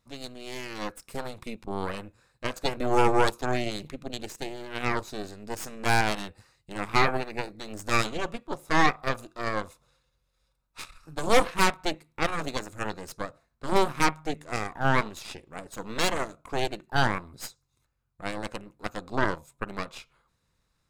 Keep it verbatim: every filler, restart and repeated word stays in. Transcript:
being in the air, it's killing people, and that's going to be World War Three, and people need to stay in their houses, and this and that, and, you know, how are we going to get things done? You know, people thought of, of the whole haptic, I don't know if you guys have heard of this, but the whole haptic uh, arms shit, right? So Meta created arms, right, like a, like a glove, pretty much.